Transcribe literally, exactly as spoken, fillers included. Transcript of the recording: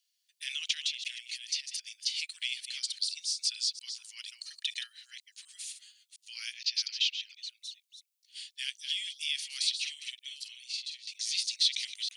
And Nitro T P M can attest to the integrity of customers' instances by providing cryptographic proof via attestation mechanisms. Now, new E F I security builds on existing security